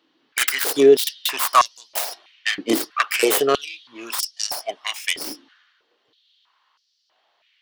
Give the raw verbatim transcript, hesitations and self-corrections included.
It is used to store books and is occasionally used as an office.